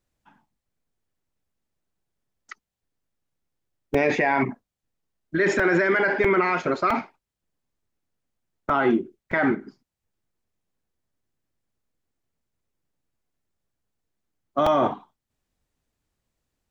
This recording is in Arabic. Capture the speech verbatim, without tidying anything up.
ماشي يا عم. لسه انا زي ما انا اتنين من عشرة صح؟ طيب كمل. اه.